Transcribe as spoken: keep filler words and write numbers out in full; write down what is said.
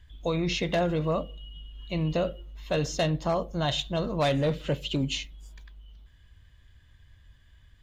Ouachita River in the Felsenthal National Wildlife Refuge.